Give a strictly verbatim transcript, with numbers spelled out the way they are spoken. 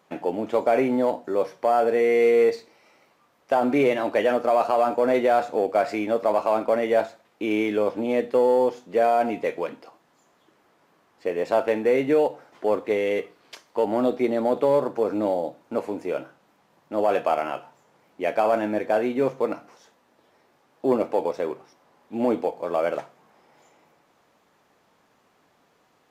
con mucho cariño. Los padres también, aunque ya no trabajaban con ellas, o casi no trabajaban con ellas, y los nietos ya ni te cuento. Se deshacen de ello porque como no tiene motor, pues no, no funciona, no vale para nada. Y acaban en mercadillos, pues nada, pues, unos pocos euros, muy pocos la verdad.